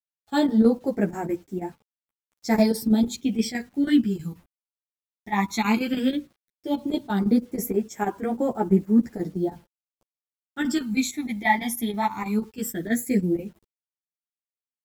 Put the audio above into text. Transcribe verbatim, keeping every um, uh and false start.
हर लोग को प्रभावित किया, चाहे उस मंच की दिशा कोई भी हो। प्राचार्य रहे तो अपने पांडित्य से छात्रों को अभिभूत कर दिया, और जब विश्वविद्यालय सेवा आयोग के सदस्य हुए